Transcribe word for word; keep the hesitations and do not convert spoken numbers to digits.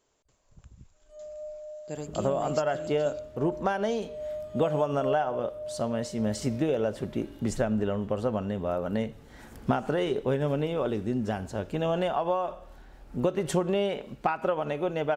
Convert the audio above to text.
अथवा अन्तर्राष्ट्रिय रूपमा नै गठबन्धनलाई अब समय सीमा सिद्धियो, यसलाई छुट्टी विश्राम दिलाउनु पर्छ भन्ने भयो भने मात्रै होइन भने अलिक दिन जान्छ। किनभने अब गति छोड्ने पात्र भनेको नेपाल